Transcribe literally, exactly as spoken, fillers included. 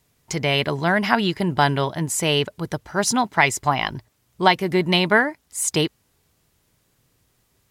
today to learn how you can bundle and save with a personal price plan. Like a good neighbor, State